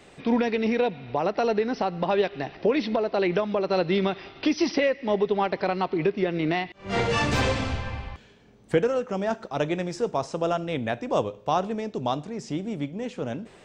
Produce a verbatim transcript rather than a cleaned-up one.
තුරුණැගෙනහිර බලතල දෙන සත්භාවයක් නැහැ. පොලිස් බලතල ඉඩම් බලතල දීම කිසිසේත්ම ඔබතුමාට කරන්න අපි ඉඩ තියන්නේ නැහැ. ෆෙඩරල් ක්‍රමයක් අරගෙන මිස පස්ස බලන්නේ නැති බව පාර්ලිමේන්තු මන්ත්‍රී සී වී විග්නේශ්වරන්